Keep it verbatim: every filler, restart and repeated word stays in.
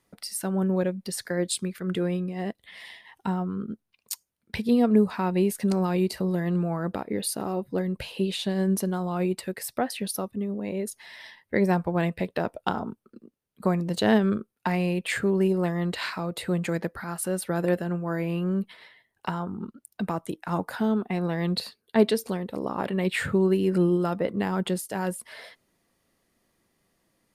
to someone would have discouraged me from doing it. Um, picking up new hobbies can allow you to learn more about yourself, learn patience, and allow you to express yourself in new ways. For example, when I picked up um, going to the gym, I truly learned how to enjoy the process rather than worrying um, about the outcome. I learned, I just learned a lot, and I truly love it now, just as